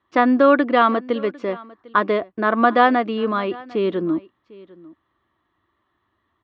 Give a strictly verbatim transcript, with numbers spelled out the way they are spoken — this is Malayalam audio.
ചന്ദോഡ് ഗ്രാമത്തിൽ വെച്ച് അത് നർമ്മദാ നദിയുമായി ചേരുന്നു.